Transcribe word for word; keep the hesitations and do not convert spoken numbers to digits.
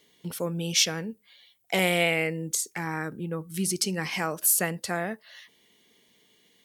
information and, um, you know, visiting a health center